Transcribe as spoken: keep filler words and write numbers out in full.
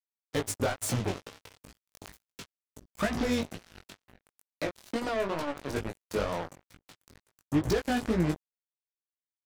It's that simple. Frankly, if female is a big deal, you definitely need